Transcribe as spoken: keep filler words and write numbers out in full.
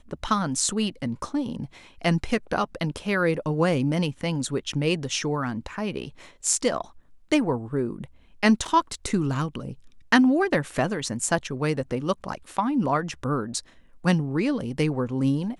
the pond sweet and clean, and picked up and carried away many things which made the shore untidy. Still, they were rude, and talked too loudly, and wore their feathers in such a way that they looked like fine large birds, when really they were lean